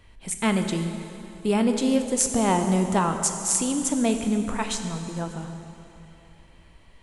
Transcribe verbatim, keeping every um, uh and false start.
His energy, the energy of despair, no doubt, seemed to make an impression on the other.